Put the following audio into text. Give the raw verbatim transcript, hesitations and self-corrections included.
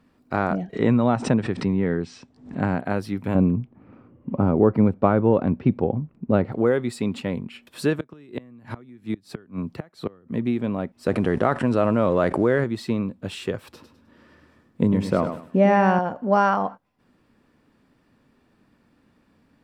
Uh, yeah. In the last ten to fifteen years, uh, as you've been uh, working with Bible and people, like where have you seen change? Specifically in how you viewed certain texts or maybe even like secondary doctrines, I don't know. Like where have you seen a shift in yourself? Yeah, wow.